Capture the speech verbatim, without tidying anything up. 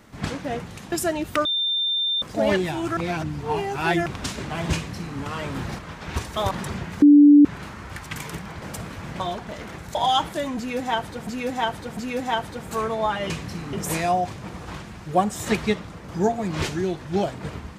Okay. Is any fur plant oh, yeah. food? Or yeah. Oh, yeah. I, nineteen ninety. Oh. Oh, okay. How often do you have to do you have to do you have to fertilize? Well, once they get growing real good,